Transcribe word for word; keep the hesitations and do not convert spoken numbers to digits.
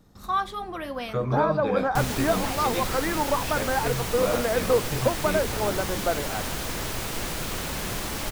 ข้อช่วงบริเวณ هذا وأنا أنبياء الله وخليل الرحمن ما يعرف الطريق اللي عنده هم ليس ولا من بني آدم